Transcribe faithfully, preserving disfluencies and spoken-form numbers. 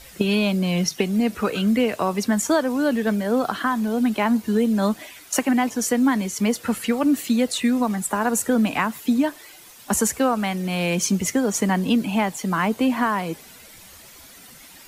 Det er en øh, spændende pointe, og hvis man sidder derude og lytter med og har noget, man gerne vil byde ind med, så kan man altid sende mig en sms på fjorten fireogtyve, hvor man starter besked med R fire, og så skriver man øh, sin besked og sender den ind her til mig. Det har et